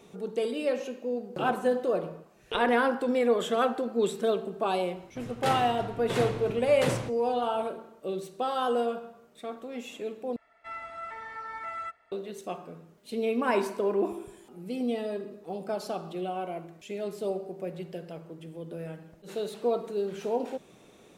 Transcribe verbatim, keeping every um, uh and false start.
butelie și cu arzători. Are altul miros și altul gust, îl cu paie. Și după aia, după ce îl pârlesc, cu ăla îl spală și atunci îl pun. Îl desfacă. Cine-i maistorul? Vine un casap de la Arad și el se ocupă de tăta cu vreo doi ani. Să scot șoncul